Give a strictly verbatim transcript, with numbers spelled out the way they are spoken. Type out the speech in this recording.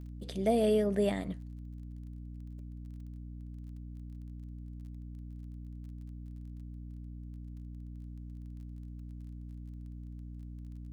şekilde yayıldı yani.